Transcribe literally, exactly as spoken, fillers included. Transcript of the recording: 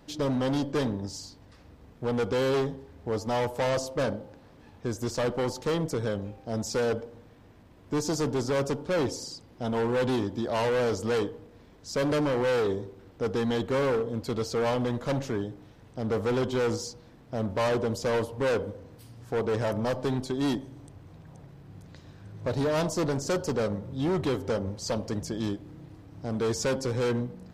them many things. When the day was now far spent, his disciples came to him and said, "This is a deserted place, and already the hour is late. Send them away, that they may go into the surrounding country and the villages and buy themselves bread, for they have nothing to eat." But he answered and said to them, "You give them something to eat." And they said to him,